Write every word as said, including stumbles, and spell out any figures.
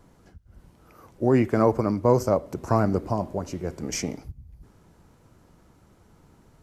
Or you can open them both up to prime the pump once you get the machine.